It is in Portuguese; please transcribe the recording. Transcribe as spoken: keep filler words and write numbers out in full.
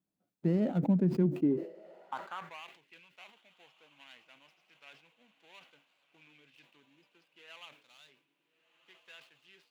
Até acontecer o quê? Acabar, porque não estava comportando mais. A nossa cidade não comporta o número de turistas que ela atrai. O que, que você acha disso?